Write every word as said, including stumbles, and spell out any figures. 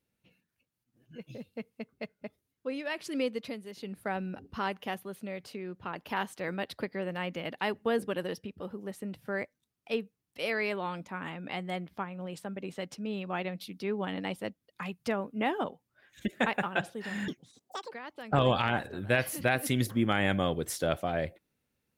Well, you actually made the transition from podcast listener to podcaster much quicker than I did. I was one of those people who listened for a very long time. And then finally somebody said to me, why don't you do one? And I said, I don't know. I honestly don't know. Congrats on oh, I, that's, that seems to be my M O with stuff. I,